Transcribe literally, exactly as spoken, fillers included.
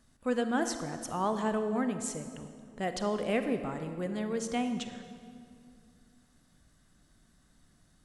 For the muskrats all had a warning signal that told everybody when there was danger.